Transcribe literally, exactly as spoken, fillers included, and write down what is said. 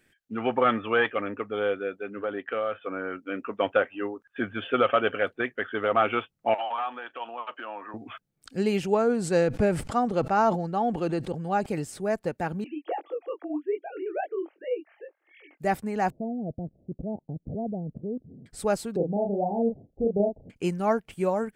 Nouveau-Brunswick, on a une coupe de, de, de Nouvelle-Écosse, on a une coupe d'Ontario. C'est difficile de faire des pratiques, fait que c'est vraiment juste, on rentre dans les tournois puis on joue. Les joueuses peuvent prendre part au nombre de tournois qu'elles souhaitent parmi les quatre proposés par les Rattlesnakes. Daphné Lafont a participé à trois d'entre eux, soit ceux de Montréal, Québec et North York.